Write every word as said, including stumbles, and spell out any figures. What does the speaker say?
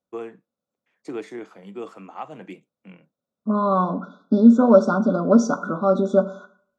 说这个是很一个很麻烦的病，嗯。哦，你一说我想起来，我小时候就是